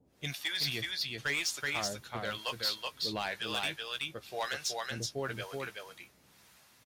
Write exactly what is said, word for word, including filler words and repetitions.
Enthusiasts, Enthusiasts praise the praise cars, the cars for, their looks, for their looks, reliability, reliability performance, performance, and affordability. affordability.